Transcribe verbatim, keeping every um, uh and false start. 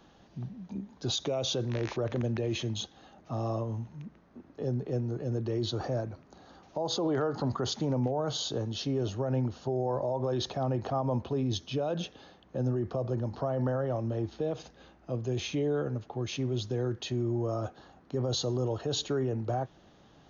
discuss and make recommendations um, in in the, in the days ahead. Also, we heard from Christina Morris, and she is running for All-Glaze County Common Pleas Judge in the Republican primary on May fifth of this year. And of course, she was there to uh, give us a little history and back.